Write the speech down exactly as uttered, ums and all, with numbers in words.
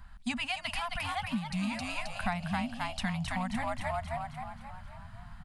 You begin, you begin to comprehend, to comprehend, do you? Do you? Cried, cried, cried, turning toward her.